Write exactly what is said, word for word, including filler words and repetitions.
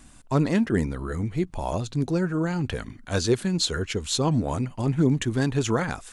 On entering the room, he paused and glared around him, as if in search of someone on whom to vent his wrath.